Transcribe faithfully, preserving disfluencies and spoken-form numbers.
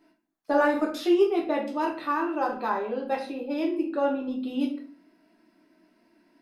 Dylai fod tri neu bedwar car ar gael, felly hen ddigon i ni gyd.